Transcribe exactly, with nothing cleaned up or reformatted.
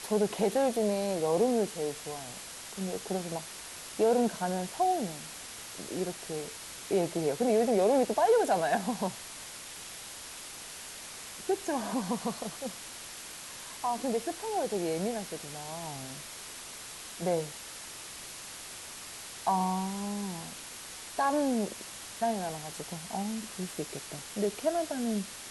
저도 계절 중에 여름을 제일 좋아해요. 근데 그래서 막 여름 가면 서운해. 이렇게 얘기해요. 근데 요즘 여름이 또 빨리 오잖아요. 그쵸? 아, 근데 습한 거에 되게 예민하시구나. 네. 아, 땀, 땀이 나가지고. 아, 그럴 수 있겠다. 근데 캐나다는